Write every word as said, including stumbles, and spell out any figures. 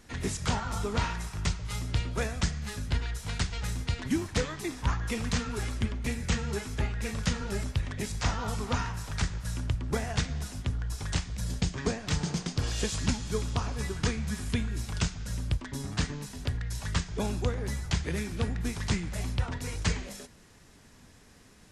It's called the rock. Well, you heard me. I can do it. You can do it. They can do it. It's called the rock. Well, well, just move your body the way you feel. Don't worry, it ain't no big deal.